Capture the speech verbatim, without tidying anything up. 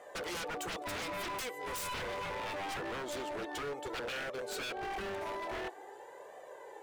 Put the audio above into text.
to be able to obtain forgiveness there. So Moses returned to the Lord and said,